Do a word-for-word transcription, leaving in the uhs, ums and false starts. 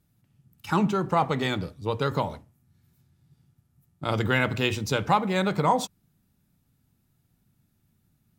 Counter-propaganda is what they're calling. Uh, the grant application said propaganda can also